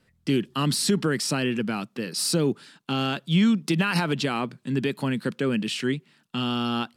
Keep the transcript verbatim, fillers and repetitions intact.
Dude, I'm super excited about this. So uh, you did not have a job in the Bitcoin and crypto industry. Uh,